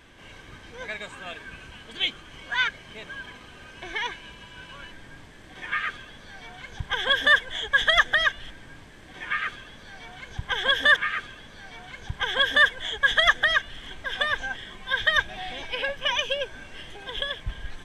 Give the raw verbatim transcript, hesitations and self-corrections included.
I gotta go slowly. Listen to me! Kid.